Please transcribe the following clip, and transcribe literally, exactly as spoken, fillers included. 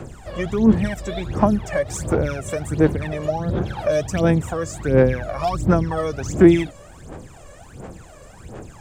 You don't have to be context uh, sensitive anymore, uh, telling first the house number, the street,